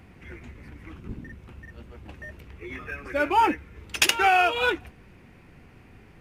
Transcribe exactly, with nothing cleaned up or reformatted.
Stand by! Go!